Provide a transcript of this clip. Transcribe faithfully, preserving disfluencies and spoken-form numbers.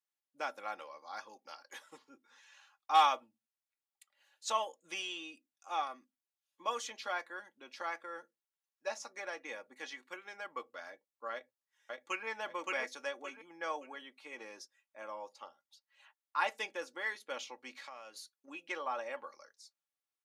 Not that I know of. I hope not. um, so the um, motion tracker, the tracker, that's a good idea because you can put it in their book bag, right? Right. Put it in their book put bag it, so that way you know where your kid is at all times. I think that's very special because we get a lot of Amber Alerts.